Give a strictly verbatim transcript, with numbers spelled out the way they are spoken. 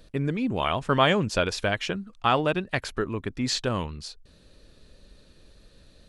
In the meanwhile, for my own satisfaction, I'll let an expert look at these stones.